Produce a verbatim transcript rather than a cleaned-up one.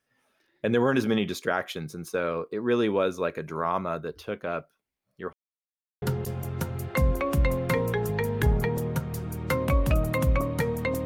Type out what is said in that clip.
And there weren't as many distractions. And so it really was like a drama that took up your.